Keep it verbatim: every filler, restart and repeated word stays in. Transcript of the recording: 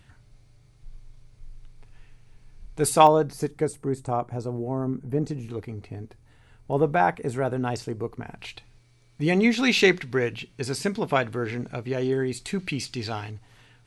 The solid Sitka spruce top has a warm, vintage-looking tint, while the back is rather nicely book-matched. The unusually shaped bridge is a simplified version of Yairi's two-piece design,